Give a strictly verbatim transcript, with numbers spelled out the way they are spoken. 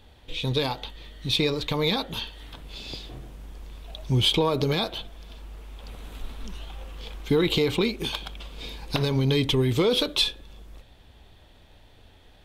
out. You see how that's coming out? We'll slide them out very carefully, and then we need to reverse it.